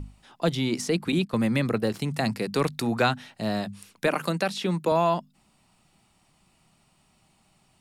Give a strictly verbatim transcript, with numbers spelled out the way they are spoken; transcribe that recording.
Oggi sei qui come membro del think tank Tortuga eh, per raccontarci un po'